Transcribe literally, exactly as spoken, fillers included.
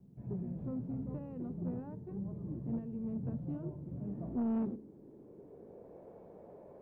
Consiste en hospedaje, en alimentación y